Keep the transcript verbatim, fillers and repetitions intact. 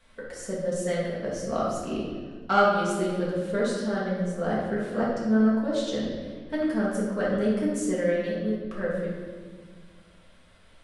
said Veselovsky, obviously for the first time in his life reflecting on the question, and consequently considering it with perfect